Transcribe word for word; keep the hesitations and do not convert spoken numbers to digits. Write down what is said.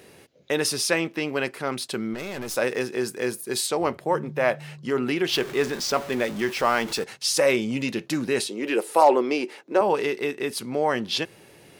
And it's the same thing when it comes to man. It's, it's, it's, it's so important that your leadership isn't something that you're trying to say, you need to do this and you need to follow me. No, it, it, it's more in general.